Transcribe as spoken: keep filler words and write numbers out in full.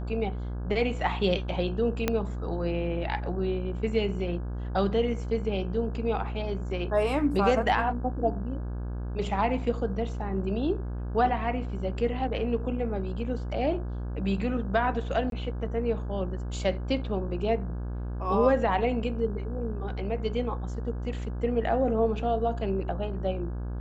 كيمياء، دارس احياء هيدوم كيمياء وف- و- وفيزياء ازاي؟ او دارس فيزياء هيدوم كيمياء واحياء ازاي؟ فينفع بجد قعد لكن. فتره كبيره مش عارف ياخد درس عند مين، ولا عارف يذاكرها، لان كل ما بيجيله سؤال بيجيله بعده سؤال من حته تانية خالص، شتتهم بجد. وهو اه زعلان جدا لان الم- الماده دي نقصته كتير في الترم الاول، وهو ما شاء الله كان من الاوائل دايما.